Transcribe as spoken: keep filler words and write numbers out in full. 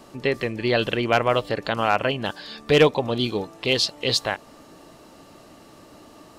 tendría el rey bárbaro cercano a la reina, pero como digo que es esta